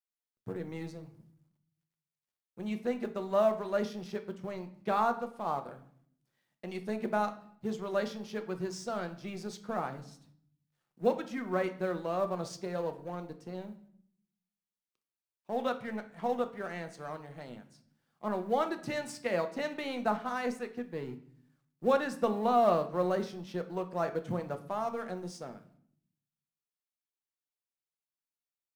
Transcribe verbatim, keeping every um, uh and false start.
Pretty amusing. When you think of the love relationship between God the Father, and you think about his relationship with his Son, Jesus Christ, what would you rate their love on a scale of one to ten? Hold up your, hold up your answer on your hands. On a one to ten scale, ten being the highest it could be, what does the love relationship look like between the Father and the Son?